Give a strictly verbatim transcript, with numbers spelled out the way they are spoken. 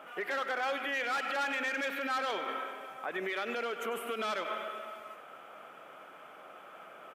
ఇక్కడ ఒక రాజీ రాజ్యాన్ని నిర్మిస్తున్నారు, అది మీరందరూ చూస్తున్నారు.